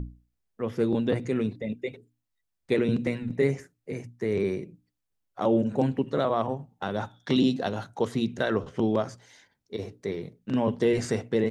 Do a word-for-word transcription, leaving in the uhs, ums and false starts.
Lo segundo es que lo intentes, que lo intentes, este, aún con tu trabajo, hagas clic, hagas cositas, lo subas, este, no te desesperes